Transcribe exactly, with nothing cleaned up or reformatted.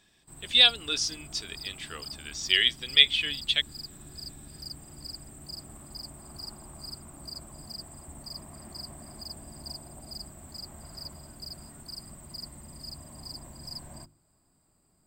If you haven't listened to the intro to this series, then make sure you check